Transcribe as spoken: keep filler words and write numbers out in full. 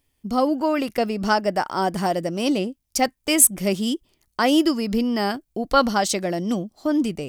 ಭೌಗೋಳಿಕ ವಿಭಾಗದ ಆಧಾರದ ಮೇಲೆ ಛತ್ತೀಸ್‌ಘಹಿ ಐದು ವಿಭಿನ್ನ ಉಪಭಾಷೆಗಳನ್ನು ಹೊಂದಿದೆ.